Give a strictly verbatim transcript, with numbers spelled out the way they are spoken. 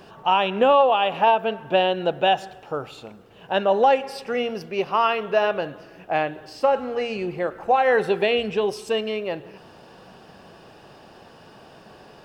I know I haven't been the best person. And the light streams behind them, and, and suddenly you hear choirs of angels singing, and